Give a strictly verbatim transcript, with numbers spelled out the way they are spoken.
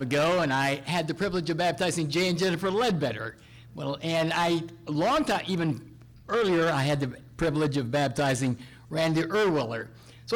ago, and I had the privilege of baptizing Jay and Jennifer Ledbetter. Well, and I, a long time, even earlier, I had the privilege of baptizing Randy Erwiller. So